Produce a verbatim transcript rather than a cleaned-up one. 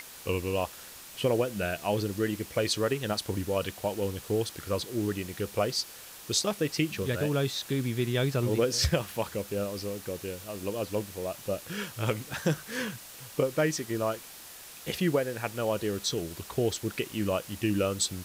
blah, blah, blah, blah. So when I went there, I was in a really good place already, and that's probably why I did quite well in the course, because I was already in a good place. The stuff they teach on you there... You had all those Scooby videos. All those, oh, fuck off, yeah, that was, oh god, yeah, that was long, that was long before that, but... Um, but basically, like, if you went and had no idea at all, the course would get you, like, you do learn some